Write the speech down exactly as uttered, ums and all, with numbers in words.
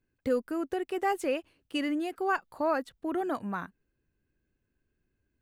ᱴᱷᱟᱹᱣᱠᱟᱹ ᱩᱛᱟᱹᱨ ᱠᱮᱫᱟ ᱡᱮ ᱠᱤᱨᱤᱧᱤᱭᱟᱹ ᱠᱚᱣᱟᱜ ᱠᱷᱚᱡ ᱯᱩᱨᱩᱱᱚᱜ ᱢᱟ ᱾